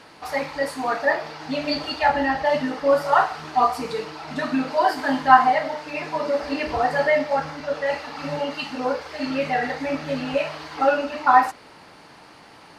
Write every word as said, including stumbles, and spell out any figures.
Oxide plus water, ये मिलके क्या बनाता है, ग्लूकोज और ऑक्सीजन। जो ग्लूकोज बनता है वो पेड़ पौधों के लिए बहुत ज़्यादा इम्पोर्टेंट होता है, क्योंकि वो उनकी ग्रोथ के लिए, डेवलपमेंट के लिए और उनके पार्ट्स